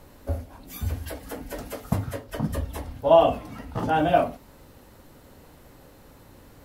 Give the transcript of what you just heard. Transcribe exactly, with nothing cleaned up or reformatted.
พร้อมได้ไหมครับ